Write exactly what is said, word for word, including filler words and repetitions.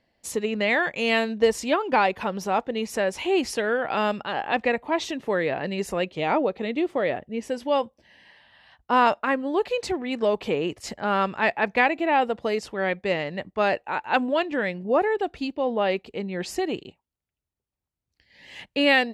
sitting there, and this young guy comes up and he says, "Hey, sir, um, I- I've got a question for you." And he's like, "Yeah, what can I do for you?" And he says, "Well, uh, I'm looking to relocate. Um, I- I've got to get out of the place where I've been, but I- I'm wondering, what are the people like in your city?" And